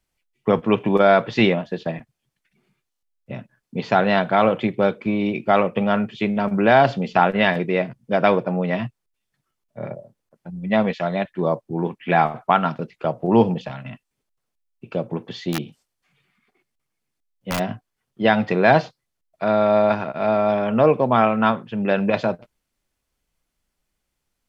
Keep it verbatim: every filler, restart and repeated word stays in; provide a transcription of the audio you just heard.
dua puluh dua besi ya maksud saya. Ya, misalnya kalau dibagi kalau dengan besi enam belas misalnya gitu ya, nggak tahu ketemunya. Eh, ketemunya misalnya dua puluh delapan atau tiga puluh misalnya. tiga puluh besi. Ya, yang jelas eh, eh, nol koma enam satu sembilan atau